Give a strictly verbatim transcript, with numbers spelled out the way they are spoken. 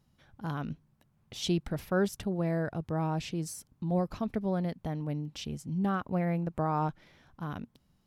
Um, she prefers to wear a bra. She's more comfortable in it than when she's not wearing the bra. Um,